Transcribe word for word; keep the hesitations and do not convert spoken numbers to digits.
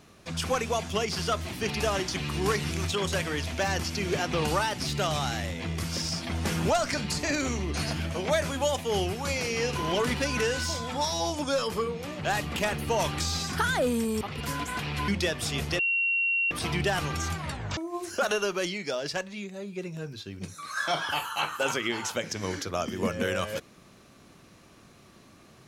twenty-one places up from fifty-nine. It's a great little tour taker. It's Bad Stew and the Radstys. Welcome to When We Waffle with Laurie Peters and Cat Fox. Hi. Who Dempsey? Dempsey Doodadles. I don't know about you guys. How did you? How are you getting home this evening? That's what you expect them all to like be wandering yeah. off.